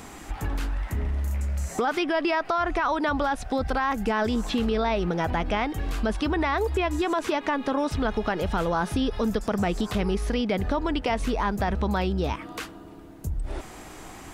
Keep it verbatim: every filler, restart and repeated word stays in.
Pelatih Gladiator K U enam belas Putra Galih Cimilai mengatakan, meski menang, pihaknya masih akan terus melakukan evaluasi untuk perbaiki chemistry dan komunikasi antar pemainnya.